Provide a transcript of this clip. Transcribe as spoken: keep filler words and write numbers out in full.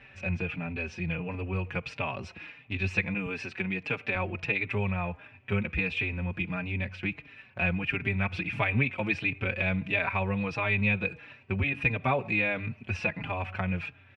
Enzo Fernandez, you know, one of the World Cup stars. You're just thinking, oh, this is going to be a tough day out. We'll take a draw now, go into P S G, and then we'll beat Man U next week, um, which would have been an absolutely fine week, obviously. But um, yeah, how wrong was I? And yeah, the the weird thing about the um, the second half kind of